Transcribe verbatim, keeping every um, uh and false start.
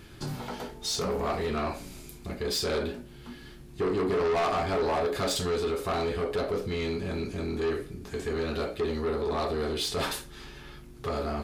So, uh, you know, like I said, you'll, you'll get a lot. I've had a lot of customers that have finally hooked up with me, and, and, and they've, they've ended up getting rid of a lot of their other stuff. But um,